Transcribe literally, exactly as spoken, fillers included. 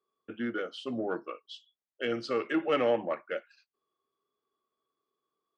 do that, some more of those. And so it went on like that.